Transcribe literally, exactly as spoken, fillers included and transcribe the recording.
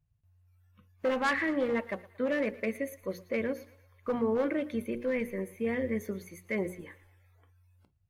Trabajan en la captura de peces costeros como un requisito esencial de subsistencia.